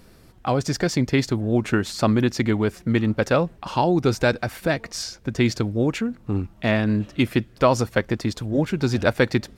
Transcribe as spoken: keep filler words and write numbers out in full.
I was discussing Taste of Water some minutes ago with Milind Patel. How does that affect the taste of water? Mm. And if it does affect the taste of water, does it affect it